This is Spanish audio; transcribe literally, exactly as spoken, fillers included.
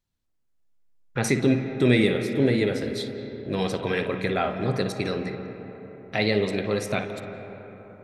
Así tú, tú me llevas, tú me llevas a eso. No vamos a comer en cualquier lado, ¿no? Tenemos que ir donde hayan los mejores tacos.